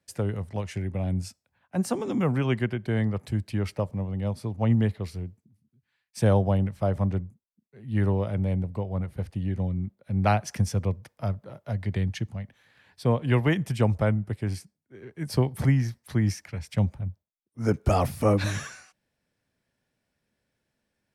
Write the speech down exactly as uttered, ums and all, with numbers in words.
out of luxury brands. And some of them are really good at doing their two-tier stuff and everything else. There's winemakers who sell wine at five hundred euro and then they've got one at fifty euro and, and that's considered a, a good entry point. So you're waiting to jump in because, so please, please, Chris, jump in. The Parfum.